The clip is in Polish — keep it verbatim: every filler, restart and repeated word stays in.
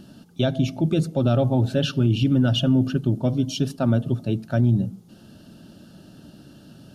Jakiś kupiec podarował zeszłej zimy naszemu przytułkowi trzysta metrów tej tkaniny.